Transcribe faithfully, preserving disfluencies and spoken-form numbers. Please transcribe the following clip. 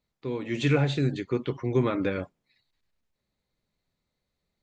또 유지를 하시는지 그것도 궁금한데요.